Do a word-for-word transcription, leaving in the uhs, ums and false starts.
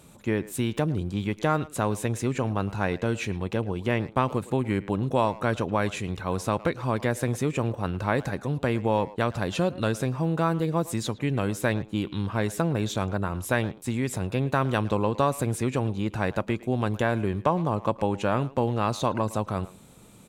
月至今年二月間就性小眾問題對傳媒嘅回應，包括呼籲本國繼續為全球受迫害嘅性小眾群體提供庇護，又提出女性空間應該只屬於女性，而唔係生理上嘅男性。至於曾經擔任杜魯多性小眾議題特別顧問嘅聯邦內閣部長布瓦索洛就強